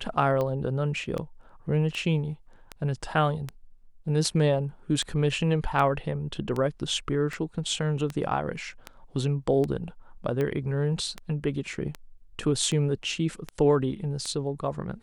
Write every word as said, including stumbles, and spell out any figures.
to Ireland a nuncio, Rinuccini, an Italian, and this man, whose commission empowered him to direct the spiritual concerns of the Irish, was emboldened by their ignorance and bigotry to assume the chief authority in the civil government.